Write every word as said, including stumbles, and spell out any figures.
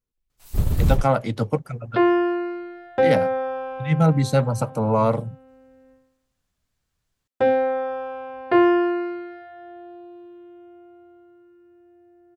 Itu kalau itu pun kalau iya minimal bisa masak telur.